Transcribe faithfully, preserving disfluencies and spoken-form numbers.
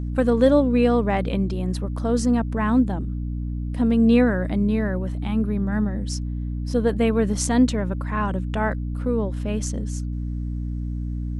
for the little real red Indians were closing up round them, coming nearer and nearer with angry murmurs, so that they were the center of a crowd of dark, cruel faces.